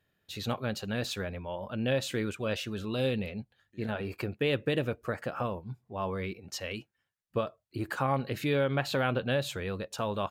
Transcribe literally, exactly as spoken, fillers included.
she's not going to nursery anymore. And nursery was where she was learning, you yeah. know, you can be a bit of a prick at home while we're eating tea, but you can't, if you mess around at nursery, you'll get told off